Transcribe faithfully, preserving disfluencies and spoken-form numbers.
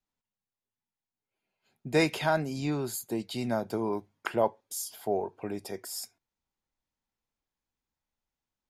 They can use the Gina Do clubs for politics.